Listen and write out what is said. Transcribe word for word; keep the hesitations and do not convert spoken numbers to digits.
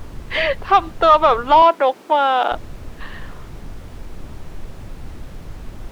ทำตัวแบบล่อนกมา